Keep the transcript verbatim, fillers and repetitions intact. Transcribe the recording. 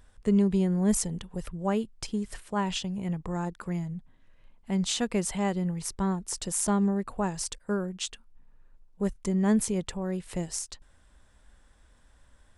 The Nubian listened with white teeth flashing in a broad grin, and shook his head in response to some request urged with denunciatory fist.